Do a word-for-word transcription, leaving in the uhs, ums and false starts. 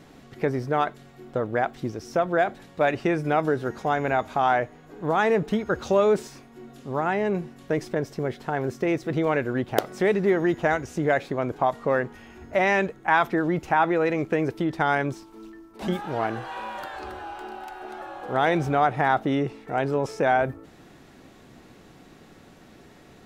because he's not the rep, he's a sub-rep, but his numbers are climbing up high. Ryan and Pete were close. Ryan, I think, spends too much time in the States, but he wanted to recount. So we had to do a recount to see who actually won the popcorn. And after retabulating things a few times, Pete won. Ryan's not happy. Ryan's a little sad.